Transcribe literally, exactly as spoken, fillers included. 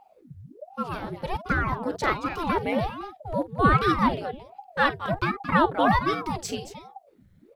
ଏବେ ତଳକୁ ଚାଲିଥିଲା ବେଳେ ମୁଁ ପଡ଼ିଗଲି। ଆଣ୍ଠୁଟା ପ୍ରବଳ ବିନ୍ଧୁଛି।